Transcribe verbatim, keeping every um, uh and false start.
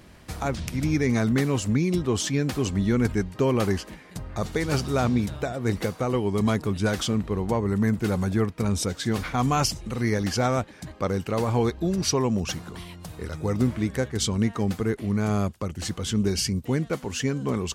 adquirir en al menos mil doscientos millones de dólares, apenas la mitad del catálogo de Michael Jackson, probablemente la mayor transacción jamás realizada para el trabajo de un solo músico. El acuerdo implica que Sony compre una participación del cincuenta por ciento en los